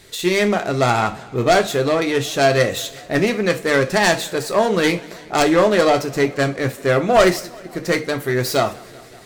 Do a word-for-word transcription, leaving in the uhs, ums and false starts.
Shim la v'vat shelo yesharesh. And even if they're attached, that's only uh, you're only allowed to take them if they're moist. You could take them for yourself.